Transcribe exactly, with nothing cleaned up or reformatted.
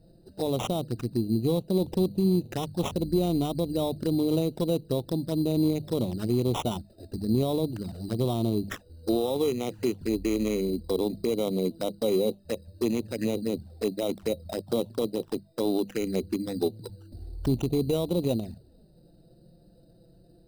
Pola sata kad između ostalog čuti kako Srbija nabavlja opremu i lekove tokom pandemije koronavirusa. Epidemiolog Zoran Radovanović. U ovoj našoj sredini korumpirane kakva jeste i nikad ne znate da će, a kroz to da se to uče i nekim na gublu. Čućete i Beograđane.